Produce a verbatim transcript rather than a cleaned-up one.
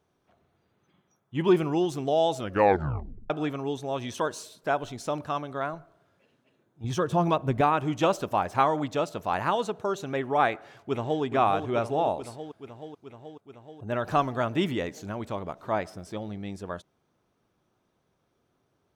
You believe in rules and laws and a God. I believe in rules and laws. You start establishing some common ground. You start talking about the God who justifies. How are we justified? How is a person made right with a holy God who has laws? And then our common ground deviates, and now we talk about Christ, and it's the only means of our